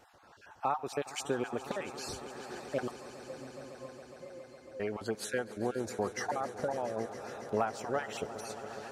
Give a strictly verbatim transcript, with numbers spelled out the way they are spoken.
I was interested in the case. And it was it said the wounds were tri-pronged lacerations.